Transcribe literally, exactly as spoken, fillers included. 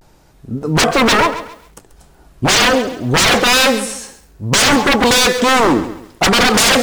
But you know, when white is bound to play king, otherwise